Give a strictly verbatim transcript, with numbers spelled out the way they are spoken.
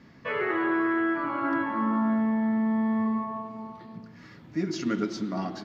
The instrument at Saint Mark's